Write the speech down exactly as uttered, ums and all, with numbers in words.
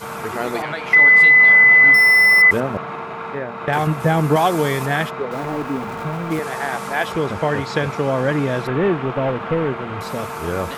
They finally got to make sure it's in there, you know? Yeah. Yeah. Down down Broadway in Nashville, that had to be a party and a half. Nashville's party central already as it is with all the tourism and stuff. Yeah.